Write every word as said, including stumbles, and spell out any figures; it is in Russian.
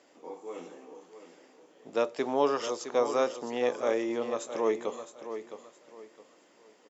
да ты можешь рассказать мне о ее настройках